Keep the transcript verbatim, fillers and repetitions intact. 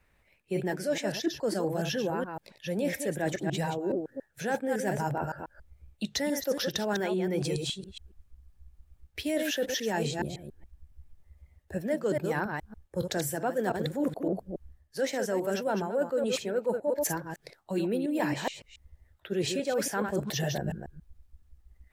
Jednak Zosia szybko zauważyła, że nie chce brać udziału w żadnych zabawach i często krzyczała na inne dzieci. Pierwsze przyjaźnie. Pewnego dnia, podczas zabawy na podwórku, Zosia zauważyła małego, nieśmiałego chłopca o imieniu Jaś, który siedział sam pod drzewem.